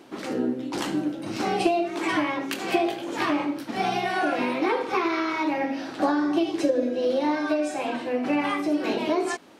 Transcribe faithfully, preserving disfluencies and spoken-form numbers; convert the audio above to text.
Trip, trap, trip, trap, banana patter. Walking to the other side for grass to make us.